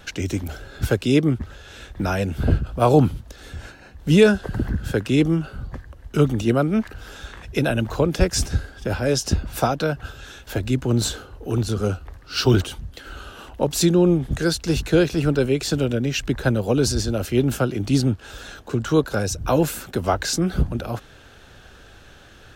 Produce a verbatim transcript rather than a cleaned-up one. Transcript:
bestätigen. Vergeben? Nein. Warum? Wir vergeben irgendjemanden in einem Kontext, der heißt, Vater, vergib uns unsere Schuld. Ob sie nun christlich-kirchlich unterwegs sind oder nicht, spielt keine Rolle. Sie sind auf jeden Fall in diesem Kulturkreis aufgewachsen und auch